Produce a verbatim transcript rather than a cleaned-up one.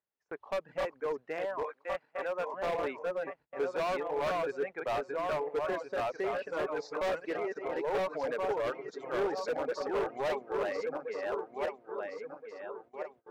the club head go down. I know that's probably bizarre for us to think about, but there's a sensation of this club getting to the low point of the arc, which is really similar to the right leg. Yeah, right leg. Yeah, right leg.